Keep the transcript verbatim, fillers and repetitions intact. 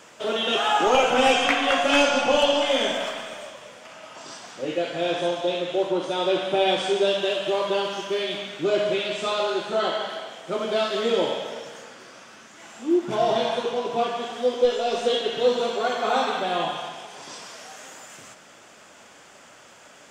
What a pass to the inside for Paul Wynn. They got pass on Damon Borkowitz now. They pass through that net, drop down chicane, left hand side of the track, coming down the hill. Ooh, Paul hangs up on the pipe just a little bit. Last second, close up right behind him now.